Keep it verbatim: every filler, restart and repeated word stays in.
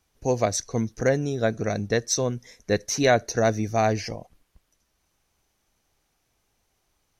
povas kompreni la grandecon de tia travivaĵo.